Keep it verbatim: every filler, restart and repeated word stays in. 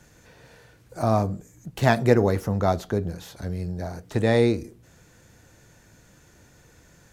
um, can't get away from God's goodness. I mean, uh, today,